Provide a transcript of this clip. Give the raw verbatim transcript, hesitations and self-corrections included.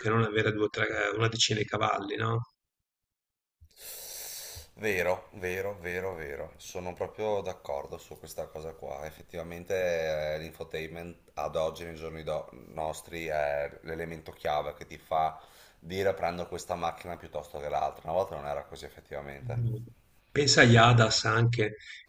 che non avere due o tre, una decina di cavalli, no? Vero, vero, vero, vero. Sono proprio d'accordo su questa cosa qua. Effettivamente eh, l'infotainment ad oggi, nei giorni do- nostri, è l'elemento chiave che ti fa dire prendo questa macchina piuttosto che l'altra. Una volta non era così effettivamente. Pensa agli ADAS anche,